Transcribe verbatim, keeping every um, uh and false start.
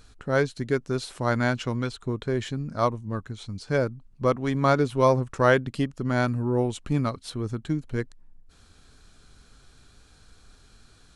tries to get this financial misquotation out of Murchison's head, but we might as well have tried to keep the man who rolls peanuts with a toothpick